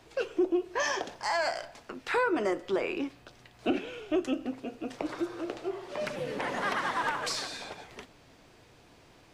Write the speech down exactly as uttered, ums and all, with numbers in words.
uh, permanently.